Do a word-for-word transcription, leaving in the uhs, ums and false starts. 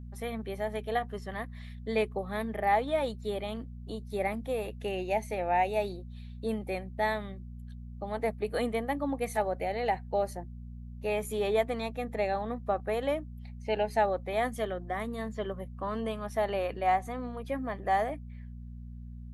Entonces empieza a hacer que las personas le cojan rabia y quieren, y quieran que, que ella se vaya y intentan, ¿cómo te explico? Intentan como que sabotearle las cosas. Que si ella tenía que entregar unos papeles, se los sabotean, se los dañan, se los esconden, o sea, le, le hacen muchas maldades